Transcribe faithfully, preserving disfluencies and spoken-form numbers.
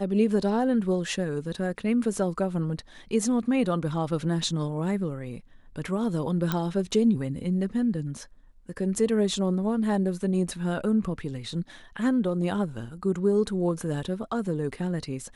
I believe that Ireland will show that her claim for self-government is not made on behalf of national rivalry, but rather on behalf of genuine independence. The consideration on the one hand of the needs of her own population, and on the other, goodwill towards that of other localities,